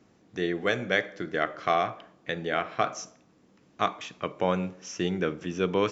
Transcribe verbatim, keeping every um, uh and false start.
they went back to their car and their hearts ached upon seeing the visible